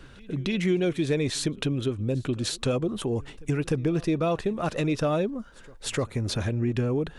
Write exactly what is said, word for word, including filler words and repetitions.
Did you notice any symptoms of mental disturbance or irritability about him at any time? Struck in Sir Henry Durwood.